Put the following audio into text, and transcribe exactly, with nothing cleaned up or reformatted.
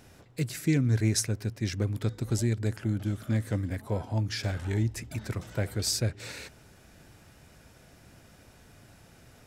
Egy film részletet is bemutattak az érdeklődőknek, aminek a hangsávjait itt rakták össze.